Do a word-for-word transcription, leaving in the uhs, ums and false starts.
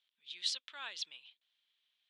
You surprise me.